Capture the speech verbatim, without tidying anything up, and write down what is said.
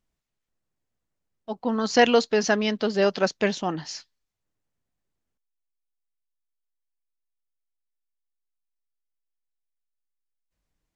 O conocer los pensamientos de otras personas.